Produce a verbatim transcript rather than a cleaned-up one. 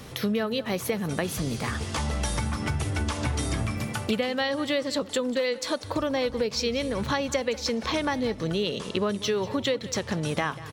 두 명이 발생한 바 있습니다. 이달 말 호주에서 접종될 첫 코로나십구 백신인 화이자 백신 팔만 회분이 이번 주 호주에 도착합니다.